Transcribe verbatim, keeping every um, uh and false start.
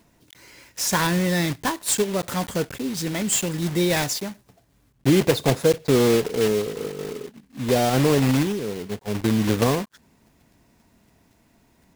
Ça a un impact sur votre entreprise et même sur l'idéation? Oui, parce qu'en fait, euh, euh, il y a un an et demi, euh, donc en deux mille vingt,